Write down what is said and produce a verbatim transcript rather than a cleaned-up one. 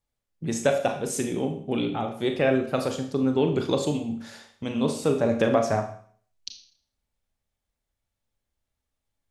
بيستفتح بس اليوم، وعلى فكره ال خمسة وعشرين طن دول بيخلصوا م- من نص لثلاث ارباع ساعه.